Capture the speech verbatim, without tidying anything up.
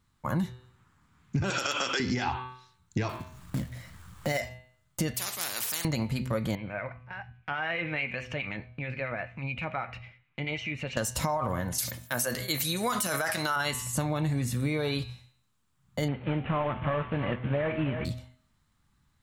What? yeah. Yep. Yeah. Uh, to talk about offending people again, though, I, I made this statement years ago that when you talk about an issue such as tolerance, I said, if you want to recognize someone who's really an intolerant person, it's very easy.